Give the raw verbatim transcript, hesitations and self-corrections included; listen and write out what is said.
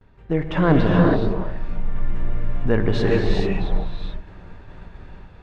There are times in life that are disabled.